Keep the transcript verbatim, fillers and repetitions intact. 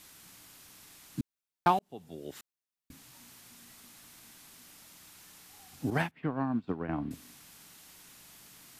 palpable. Wrap your arms around me.